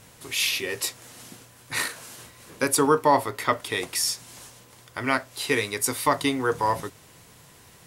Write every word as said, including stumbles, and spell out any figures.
Oh shit. That's a ripoff of Cupcakes. I'm not kidding, it's a fucking ripoff of